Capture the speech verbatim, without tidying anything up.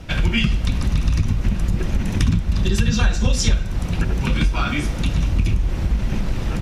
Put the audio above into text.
Убить! Перезаряжай, сгол всех! Вот веспа, висп.